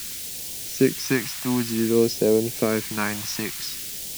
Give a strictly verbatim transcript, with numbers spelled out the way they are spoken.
six six two zero seven five nine six